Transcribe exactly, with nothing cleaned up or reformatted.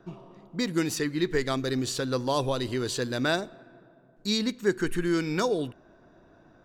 Bir gün sevgili Peygamberimiz sallallahu aleyhi ve selleme iyilik ve kötülüğün ne olduğunu